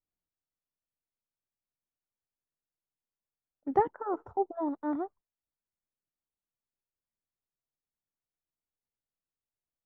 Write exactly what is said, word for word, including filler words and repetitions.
D'accord, trop bien. Mhm.